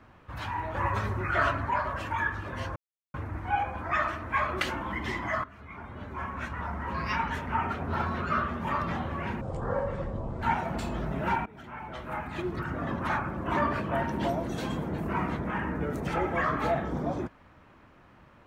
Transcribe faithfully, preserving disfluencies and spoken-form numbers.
There's a whole bunch of that.